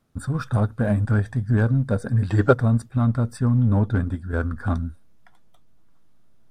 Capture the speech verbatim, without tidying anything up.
so stark beeinträchtigt werden, dass eine Lebertransplantation notwendig werden kann.